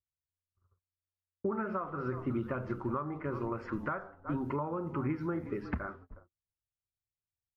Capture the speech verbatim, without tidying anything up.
Unes altres activitats econòmiques a la ciutat inclouen turisme i pesca.